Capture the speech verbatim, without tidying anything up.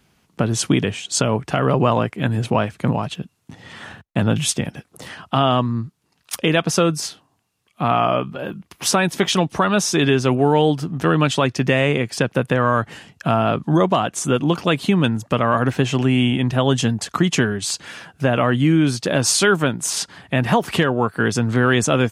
but is Swedish. So Tyrell Wellick and his wife can watch it and understand it. Um, eight episodes. Uh, science fictional premise. It is a world very much like today, except that there are uh, robots that look like humans but are artificially intelligent creatures that are used as servants and healthcare workers and various other